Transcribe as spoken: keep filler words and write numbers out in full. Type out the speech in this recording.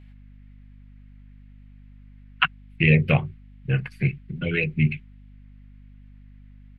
Cierto, cierto, sí, lo habías dicho.